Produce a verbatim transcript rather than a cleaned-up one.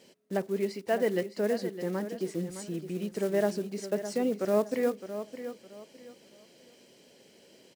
La curiosità del lettore su tematiche sensibili troverà soddisfazione proprio